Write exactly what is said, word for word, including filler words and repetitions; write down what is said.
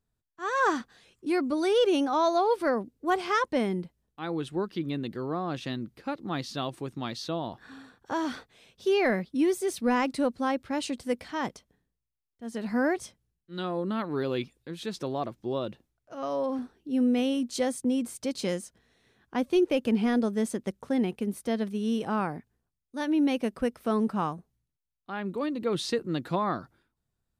Ah, you're bleeding all over. What happened? I was working in the garage and cut myself with my saw. Ah, uh, here, use this rag to apply pressure to the cut. Does it hurt? No, not really. There's just a lot of blood. Oh, you may just need stitches. I think they can handle this at the clinic instead of the E R. Let me make a quick phone call. I'm going to go sit in the car.